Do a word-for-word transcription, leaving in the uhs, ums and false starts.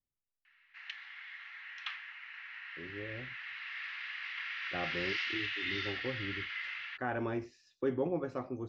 Pois é, tá bem, bem concorrido. Cara, mas foi bom conversar com você.